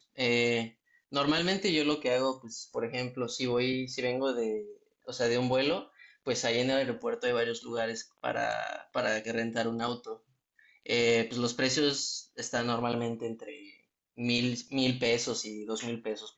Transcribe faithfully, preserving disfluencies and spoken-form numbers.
Eh, Normalmente yo lo que hago, pues, por ejemplo, si voy, si vengo de, o sea, de un vuelo, pues ahí en el aeropuerto hay varios lugares para, para que rentar un auto. Eh, pues los precios están normalmente entre mil, mil pesos y dos mil pesos